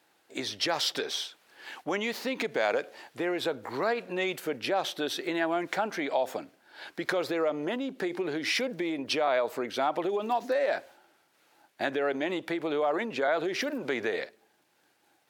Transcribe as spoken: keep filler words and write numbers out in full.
is justice. When you think about it, there is a great need for justice in our own country often, because there are many people who should be in jail, for example, who are not there. And there are many people who are in jail who shouldn't be there.